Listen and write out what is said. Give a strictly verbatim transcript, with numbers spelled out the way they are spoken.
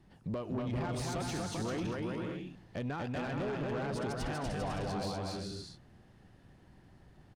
But when you have such a great, and not, and I know Nebraska's talent-wise is